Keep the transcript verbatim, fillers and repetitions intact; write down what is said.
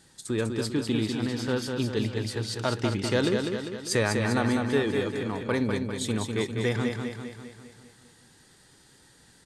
Estudiantes que utilizan esas inteligencias artificiales se dañan la mente debido a que no aprenden, sino que dejan